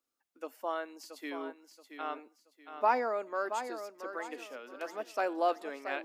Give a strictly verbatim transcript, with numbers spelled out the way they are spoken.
the funds the to, funds to um, buy our own merch to, to bring to shows. And as much as I love doing that,